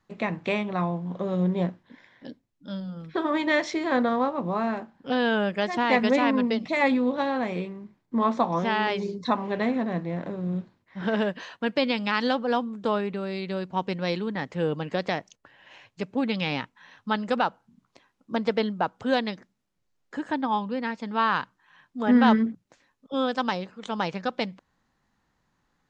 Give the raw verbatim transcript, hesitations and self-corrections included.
กลั่นแกล้งเราเออเนี่ยอืมเราไม่น่าเชื่อเนาะว่าแบบว่าเออก็เพื่อนใช่ก็กันไม่งใช่มันเป็น แค่อายุเท่าไหร่เองมสองเอใช่ งมันยังทำกันได้ขนาดเนี้ยเออ เออมันเป็นอย่างนั้นแล้วแล้วโดยโดยโดยพอเป็นวัยรุ่นอ่ะเธอมันก็จะจะพูดยังไงอ่ะมันก็แบบมันจะเป็นแบบเพื่อนเนี่ยคือขนองด้วยนะฉันว่าเหมืออืนแบบมเออสมัยสมัยฉันก็เป็น